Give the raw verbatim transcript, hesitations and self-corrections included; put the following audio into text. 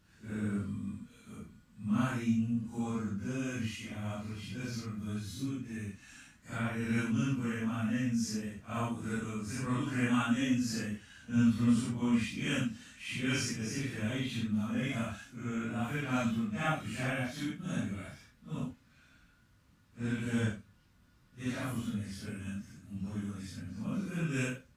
mari încordări și a atrocităților văzute, care rămân cu remanențe, au, se produc remanențe într-un subconștient și el se găsește aici, în America, la fel ca într-un teatru și are acțiuni. Nu e adevărat. Nu. Pentru că deja a fost un experiment, un poligon experiment. În momentul când